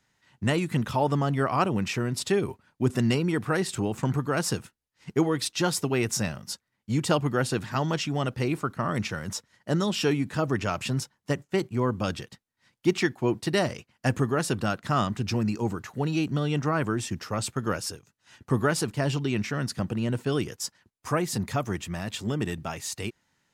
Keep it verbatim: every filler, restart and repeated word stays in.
Now you can call them on your auto insurance too with the Name Your Price tool from Progressive. It works just the way it sounds. You tell Progressive how much you want to pay for car insurance, and they'll show you coverage options that fit your budget. Get your quote today at Progressive dot com to join the over twenty-eight million drivers who trust Progressive. Progressive Casualty Insurance Company and Affiliates. Price and coverage match limited by state.